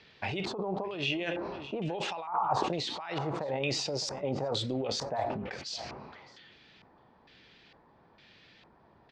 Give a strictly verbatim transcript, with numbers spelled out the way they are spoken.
a hipsodontologia e vou falar as principais diferenças entre as duas técnicas.